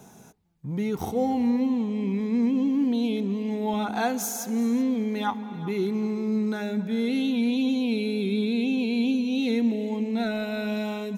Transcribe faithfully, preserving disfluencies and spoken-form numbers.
بخم وأسمع بالنبي منادى